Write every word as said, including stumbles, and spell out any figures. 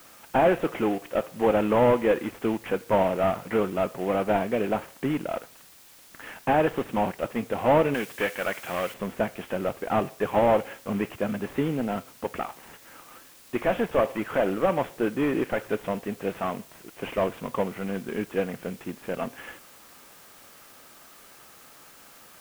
Är det så klokt att våra lager i stort sett bara rullar på våra vägar i lastbilar? Är det så smart att vi inte har en utpekad aktör som säkerställer att vi alltid har de viktiga medicinerna på plats? Det kanske är så att vi själva måste, det är faktiskt ett sådant intressant förslag som har kommit från en utredning för en tid sedan.